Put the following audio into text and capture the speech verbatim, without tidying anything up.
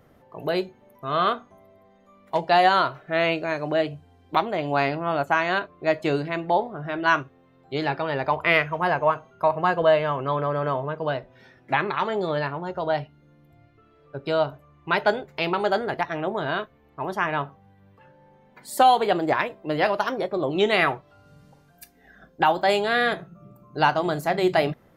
Còn B. Đó. Ok á, hai con A con B. Bấm đàng hoàng thôi là sai á, ra trừ hai mươi bốn hoặc hai mươi lăm. Vậy là câu này là câu A, không phải là câu A, câu không phải câu B đâu. No no no no, không phải câu B. Đảm bảo mấy người là không phải câu B. Được chưa? Máy tính, em bấm máy tính là chắc ăn đúng rồi á, không có sai đâu. So bây giờ mình giải, mình giải câu tám giải tự luận như nào? Đầu tiên á là tụi mình sẽ đi tìm